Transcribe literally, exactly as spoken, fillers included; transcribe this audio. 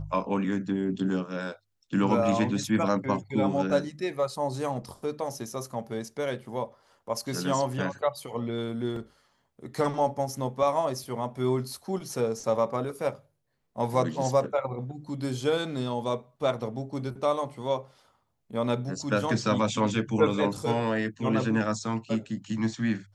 à- au lieu de, de leur, euh, de leur Bah, obliger on de suivre espère un que, que la parcours. euh, mentalité va changer entre-temps, c'est ça ce qu'on peut espérer, tu vois. Parce que je si on vient l'espère. encore sur le, le comment pensent nos parents et sur un peu old school, ça, ça va pas le faire. On va, Oui, on va j'espère. perdre beaucoup de jeunes et on va perdre beaucoup de talents, tu vois. Il y en a beaucoup de J'espère que gens ça qui, va qui changer pour peuvent nos être, enfants et il y pour en les a beaucoup. générations qui, qui, qui nous suivent.